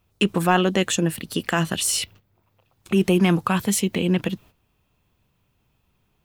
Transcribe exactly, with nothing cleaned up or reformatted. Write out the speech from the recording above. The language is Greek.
υποβάλλονται εξωνεφρική κάθαρση. Είτε είναι αιμοκάθαρση, είτε είναι περι...